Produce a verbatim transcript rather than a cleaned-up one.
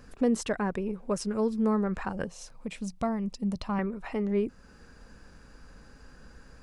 Minster Abbey was an old Norman palace which was burnt in the time of Henry